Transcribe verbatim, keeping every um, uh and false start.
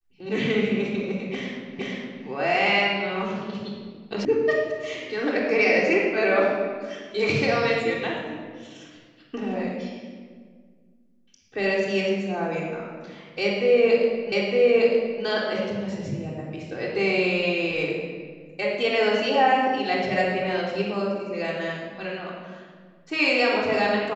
Bueno, yo no lo quería decir, pero ya que lo mencionaste. Ay, pero sí, ese estaba viendo. Es de, es de, no, es que no sé si ya la han visto. Es de, él tiene dos hijas y la chera tiene dos hijos y se ganan, bueno, no, sí, digamos, se ganan